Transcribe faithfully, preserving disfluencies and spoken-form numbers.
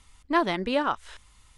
Now then, be off.